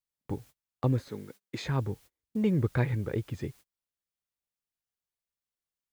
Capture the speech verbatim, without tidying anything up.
ꯑꯃꯁꯨꯡ ꯏꯁꯥꯕꯨ ꯅꯤꯡꯕ ꯀꯥꯏꯍꯟꯕ ꯑꯩ ꯀꯤꯖꯩ꯫